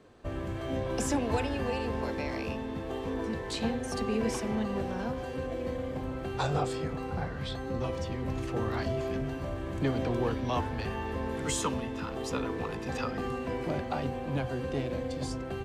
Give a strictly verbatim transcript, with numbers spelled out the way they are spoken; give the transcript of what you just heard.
So what are you waiting for, Barry? The chance to be with someone you love? I love you, Iris. I loved you before I even knew what the word love meant. There were so many times that I wanted to tell you, but I never did. I just...